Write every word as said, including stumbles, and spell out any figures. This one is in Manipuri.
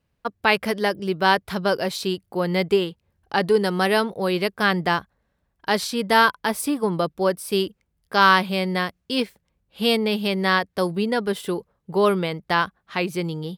ꯄꯥꯏꯈꯠꯂꯛꯂꯤꯕ ꯊꯕꯛ ꯑꯁꯤ ꯀꯣꯟꯅꯗꯦ, ꯑꯗꯨꯅ ꯃꯔꯝ ꯑꯣꯏꯔꯀꯥꯟꯗ ꯑꯁꯤꯗ ꯑꯁꯤꯒꯨꯝꯕ ꯄꯣꯠꯁꯤ ꯀꯥ ꯍꯦꯟꯅ ꯏꯐ ꯍꯦꯟꯅ ꯍꯦꯟꯅ ꯇꯧꯕꯤꯅꯕꯁꯨ ꯒꯣꯔꯃꯦꯟꯠꯇ ꯍꯥꯏꯖꯅꯤꯡꯏ꯫